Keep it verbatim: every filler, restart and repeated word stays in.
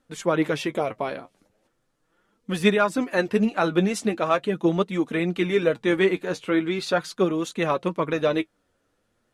दुश्वारी का शिकार पाया। वज़ीर-ए-आज़म एंथनी अल्बनीज़ ने कहा कि हुकूमत यूक्रेन के लिए लड़ते हुए एक ऑस्ट्रेलियाई शख्स को रूस के हाथों पकड़े जाने